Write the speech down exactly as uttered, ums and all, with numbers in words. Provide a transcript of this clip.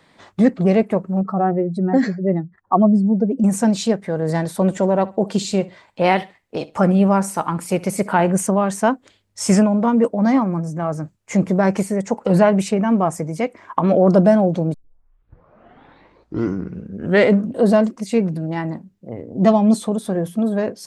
Diyor ki gerek yok, bunun karar verici merkezi benim. Ama biz burada bir insan işi yapıyoruz. Yani sonuç olarak o kişi eğer e, paniği varsa, anksiyetesi, kaygısı varsa sizin ondan bir onay almanız lazım. Çünkü belki size çok özel bir şeyden bahsedecek ama orada ben olduğum için ve özellikle şey dedim yani e, devamlı soru soruyorsunuz ve